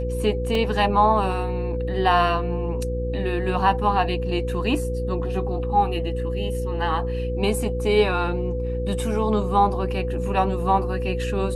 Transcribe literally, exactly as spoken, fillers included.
c'était vraiment euh, la, le, le rapport avec les touristes. Donc je comprends, on est des touristes, on a, mais c'était euh, de toujours nous vendre quelque, vouloir nous vendre quelque chose.